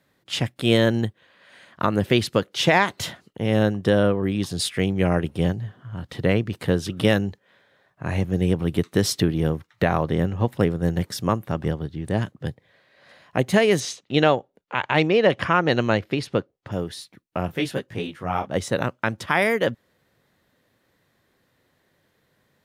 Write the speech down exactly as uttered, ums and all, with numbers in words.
check in on the Facebook chat. And uh, we're using StreamYard again uh, today because, again, I haven't been able to get this studio dialed in. Hopefully within the next month I'll be able to do that. But I tell you, you know, I, I made a comment on my Facebook post, uh, Facebook page, Rob. I said, I'm, I'm tired of